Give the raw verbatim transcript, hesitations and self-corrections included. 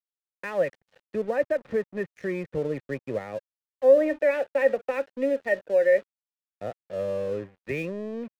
Alex, do lights up Christmas trees totally freak you out? Only if they're outside the Fox News headquarters. Uh-oh. Zing.